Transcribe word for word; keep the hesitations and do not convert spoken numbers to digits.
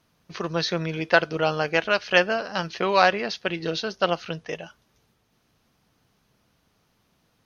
La formació militar durant la Guerra Freda en féu àrees perilloses de la frontera.